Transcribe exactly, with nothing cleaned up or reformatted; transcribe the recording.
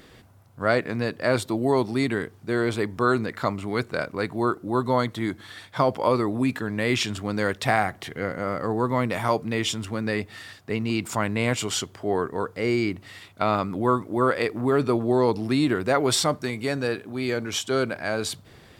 right? And that as the world leader, there is a burden that comes with that. Like we're we're going to help other weaker nations when they're attacked, uh, or we're going to help nations when they, they need financial support or aid. Um, we're we're we're the world leader. That was something again that we understood as